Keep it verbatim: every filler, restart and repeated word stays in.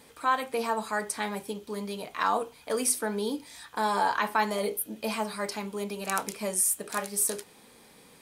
product, they have a hard time, I think, blending it out. At least for me, uh, I find that it, it has a hard time blending it out because the product is so